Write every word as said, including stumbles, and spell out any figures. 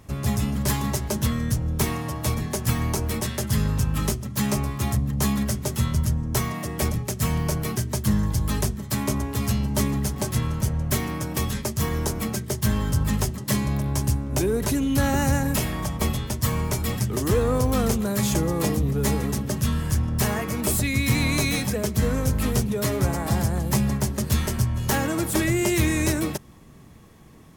Looking at roll on my shoulder, I can see that look in your eyes. I know it's real.